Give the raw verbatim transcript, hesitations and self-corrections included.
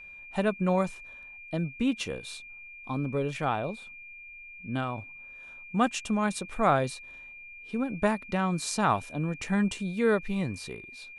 head up north, and beaches on the British Isles? No. Much to my surprise, he went back down south and returned to European seas.